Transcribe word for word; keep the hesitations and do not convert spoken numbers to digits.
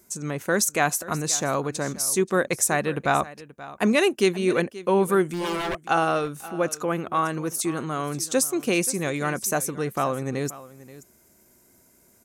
This is my first guest on the show, which I'm super excited about. I'm going to give you an overview of what's going on with student loans, just in case, you know, you aren't obsessively following the news.